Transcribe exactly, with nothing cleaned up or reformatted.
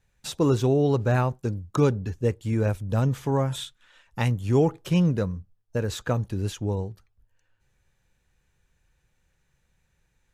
The gospel is all about the good that you have done for us and your kingdom that has come to this world.